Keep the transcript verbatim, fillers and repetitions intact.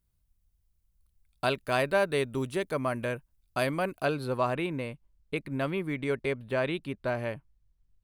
ਅਲ ਕਾਇਦਾ ਦੇ ਦੂਜੇ commander Ayman ਅਲ Zawahiri ਨੇ ਇੱਕ ਨਵੀਂ ਵੀਡੀਓ ਟੇਪ ਜਾਰੀ ਕੀਤਾ ਹੈ।